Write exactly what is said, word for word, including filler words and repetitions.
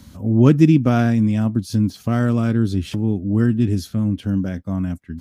What did he buy in the Albertsons? Firelighters, a shovel. Where did his phone turn back on after